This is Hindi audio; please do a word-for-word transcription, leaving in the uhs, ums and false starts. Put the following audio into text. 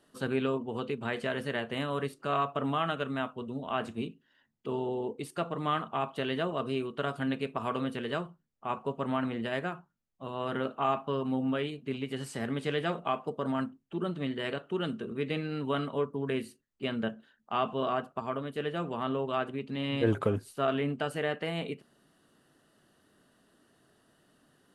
सभी लोग बहुत ही भाईचारे से रहते हैं। और इसका प्रमाण अगर मैं आपको दूं आज भी, तो इसका प्रमाण आप चले जाओ अभी उत्तराखंड के पहाड़ों में चले जाओ, आपको प्रमाण मिल जाएगा। और आप मुंबई दिल्ली जैसे शहर में चले जाओ, आपको प्रमाण तुरंत मिल जाएगा, तुरंत विद इन वन और टू डेज के अंदर। आप आज पहाड़ों में चले जाओ, वहाँ लोग आज भी इतने बिल्कुल। शालीनता से रहते हैं।